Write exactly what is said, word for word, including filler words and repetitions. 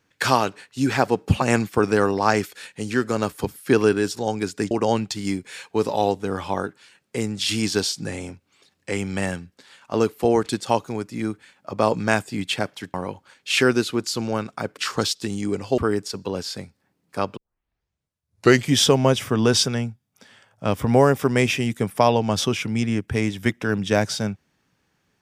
God, you have a plan for their life, and you're going to fulfill it as long as they hold on to you with all their heart. In Jesus' name, amen. I look forward to talking with you about Matthew chapter tomorrow. Share this with someone. I trust in you and hope it's a blessing. God bless. Thank you so much for listening. Uh, for more information, you can follow my social media page, Victor M. Jackson.